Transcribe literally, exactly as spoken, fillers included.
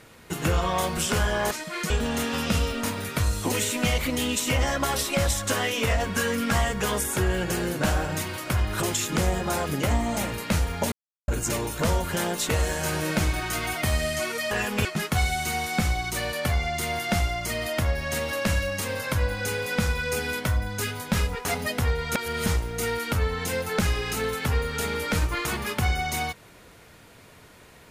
Dobrze. Uśmiechnij się, masz jeszcze jednego syna. Choć nie ma mnie, on bardzo kocha cię.